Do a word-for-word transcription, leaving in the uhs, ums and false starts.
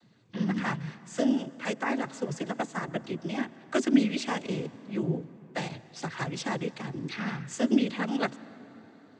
นะคะซึ่งภายใต้หลักสูตรศิลปศาสตร์บัณฑิตเนี่ยก็จะมีวิชาเอกอยู่แปดสาขาวิชาด้วยกันค่ะซึ่งมีทั้งหลัก